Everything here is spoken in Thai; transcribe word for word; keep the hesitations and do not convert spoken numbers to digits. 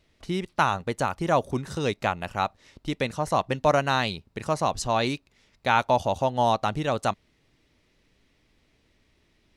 ที่ต่างไปจากที่เราคุ้นเคยกันนะครับที่เป็นข้อสอบเป็นปรนัยเป็นข้อสอบช้อยกากขอคงตามที่เราจำ